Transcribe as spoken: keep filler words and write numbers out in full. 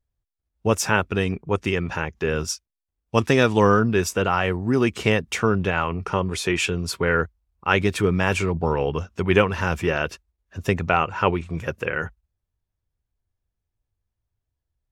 what's happening, what the impact is. One thing I've learned is that I really can't turn down conversations where I get to imagine a world that we don't have yet and think about how we can get there.